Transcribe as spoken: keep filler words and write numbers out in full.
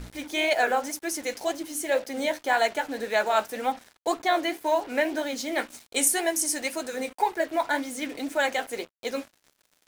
expliqué, euh, leur disque plus était trop difficile à obtenir car la carte ne devait avoir absolument aucun défaut, même d'origine, et ce même si ce défaut devenait complètement invisible une fois la carte scellée. Et donc